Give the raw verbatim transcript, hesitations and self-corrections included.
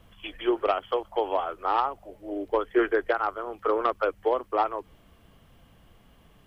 Sibiu, Brașov, Covalna. Cu, cu Consiliul Județean avem împreună pe port, planul